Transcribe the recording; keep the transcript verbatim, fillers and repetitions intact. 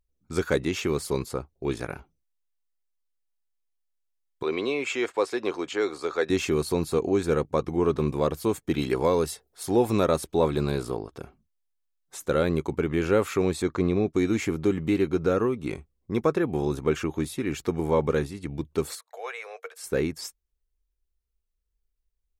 заходящего солнца озера. Пламенеющее в последних лучах заходящего солнца озеро под городом дворцов переливалось, словно расплавленное золото. Страннику, приближавшемуся к нему по идущей вдоль берега дороги, не потребовалось больших усилий, чтобы вообразить, будто вскоре ему предстоит